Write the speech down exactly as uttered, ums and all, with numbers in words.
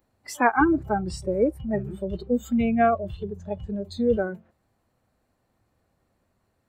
extra aandacht aan besteedt, met bijvoorbeeld oefeningen of je betrekt de natuur daar